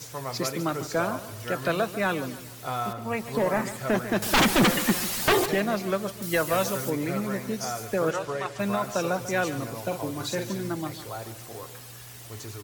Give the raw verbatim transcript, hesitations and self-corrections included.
συστηματικά και από τα λάθη άλλων. Και ένας λόγος που διαβάζω πολύ είναι γιατί έτσι θεωρώ ότι μαθαίνω από τα λάθη άλλων, από αυτά που μας έχουν να μας